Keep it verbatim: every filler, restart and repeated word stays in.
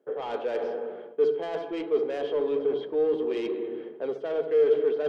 projects. This past week was National Lutheran Schools Week, and the seventh graders presented